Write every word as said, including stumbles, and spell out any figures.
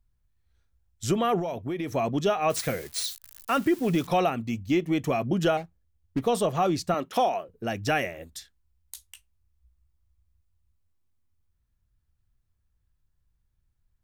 Zuma Rock, wey dey for Abuja outskirts, and people dey call am the gateway to Abuja because of how e stand tall like giant.